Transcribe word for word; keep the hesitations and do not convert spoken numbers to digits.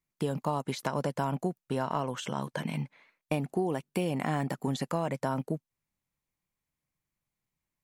Keittiön kaapista otetaan kuppia aluslautanen. En kuule teen ääntä, kun se kaadetaan kuppia.